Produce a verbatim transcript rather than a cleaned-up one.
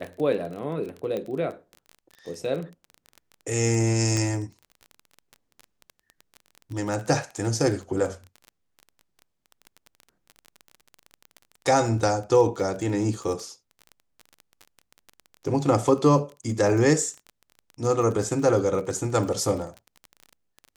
la escuela, ¿no? De la escuela de cura. ¿Puede ser? Eh, me mataste, no sé de qué escuela. Canta, toca, tiene hijos. Te muestro una foto y tal vez no lo representa lo que representa en persona.